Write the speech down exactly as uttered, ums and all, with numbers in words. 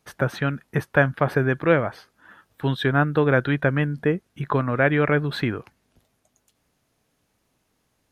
La estación está en fase de pruebas, funcionando gratuitamente y con horario reducido.